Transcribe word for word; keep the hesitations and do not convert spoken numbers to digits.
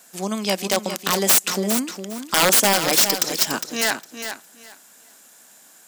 Wohnung ja wiederum alles tun, außer Rechte Dritter. Ja, ja.